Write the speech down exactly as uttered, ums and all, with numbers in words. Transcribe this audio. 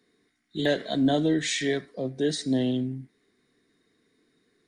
Yet another ship of this name